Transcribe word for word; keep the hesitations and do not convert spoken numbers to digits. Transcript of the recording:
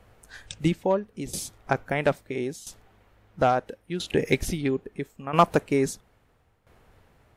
Default is a kind of case that used to execute if none of the case